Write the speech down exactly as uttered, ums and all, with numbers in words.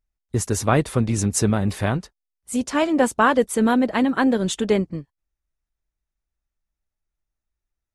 Ist es weit von diesem Zimmer entfernt? Sie teilen das Badezimmer mit einem anderen Studenten.